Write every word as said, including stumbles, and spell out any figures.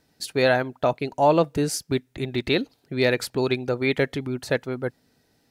where I am talking all of this bit in detail. We are exploring the weight attribute set web